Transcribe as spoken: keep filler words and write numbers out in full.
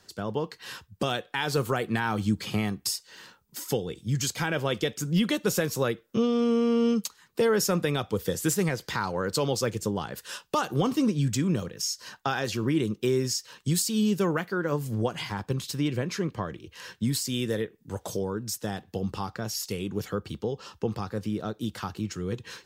spellbook. But as of right now, you can't fully. You just kind of like get to, you get the sense like, mm, there is something up with this. This thing has power. It's almost like it's alive. But one thing that you do notice uh, as you're reading is you see the record of what happened to the adventuring party. You see that it records that Bompaka stayed with her people, Bompaka, the uh, Ikaki druid.